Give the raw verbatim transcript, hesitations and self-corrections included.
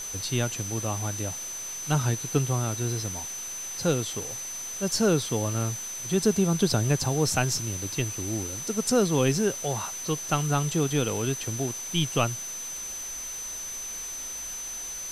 冷气要全部都要换掉。那还有一个更重要的就是什么？厕所。那厕所呢？我觉得这地方最少应该超过三十年的建筑物了。这个厕所也是哇，都脏脏旧旧的，我就全部地砖。